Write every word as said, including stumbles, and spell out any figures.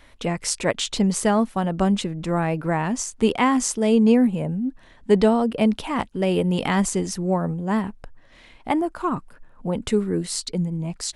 Jack stretched himself on a bunch of dry grass. The ass lay near him, the dog and cat lay in the ass's warm lap, and the cock went to roost in the next